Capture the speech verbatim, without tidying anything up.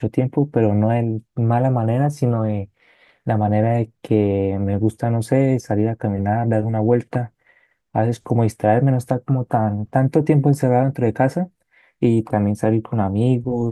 tiempo, pero no en mala manera, sino de la manera de que me gusta, no sé, salir a caminar, dar una vuelta, a veces como distraerme, no estar como tan tanto tiempo encerrado dentro de casa y también salir con amigos